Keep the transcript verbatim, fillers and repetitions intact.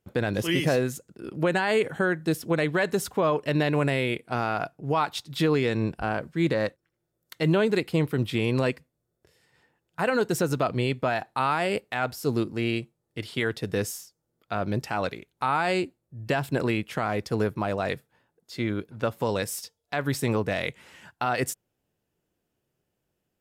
in on this Please. Because when I heard this, when I read this quote, and then when I uh, watched Jillian uh, read it, and knowing that it came from Jean, like, I don't know what this says about me, but I absolutely adhere to this uh, mentality. I definitely try to live my life to the fullest every single day. Uh, it's